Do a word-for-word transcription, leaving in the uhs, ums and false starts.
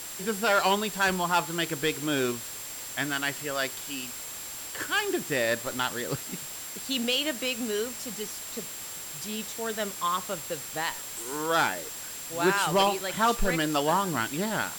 This is our only time we'll have to make a big move. And then I feel like he kind of did, but not really. He made a big move to dis- to detour them off of the vets. Right. Wow. Which won't he, like, help him in the long run. Yeah.